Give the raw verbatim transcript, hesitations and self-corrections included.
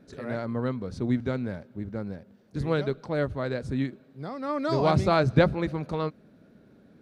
and uh, marimba. So we've done that. We've done that. Just wanted go. to clarify that. So you. No, no, no. The wasa I mean, is definitely from Colombia.